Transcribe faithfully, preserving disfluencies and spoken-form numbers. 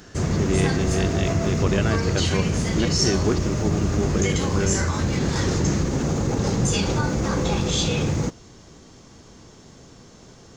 Serie eh, coreana, en este caso una especie de western, un poco, un poco